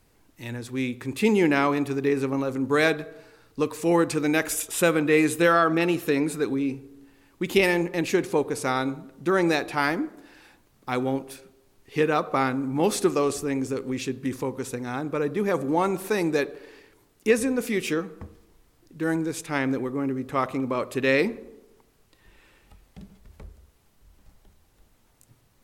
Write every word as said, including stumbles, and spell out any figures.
And as we continue now into the days of unleavened bread, look forward to the next seven days, there are many things that we we can and should focus on during that time. I won't hit up on most of those things that we should be focusing on, but I do have one thing that is in the future during this time that we're going to be talking about today.